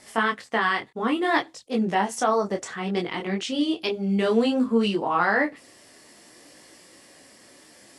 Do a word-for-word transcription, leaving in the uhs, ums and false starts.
fact that why not invest all of the time and energy in knowing who you are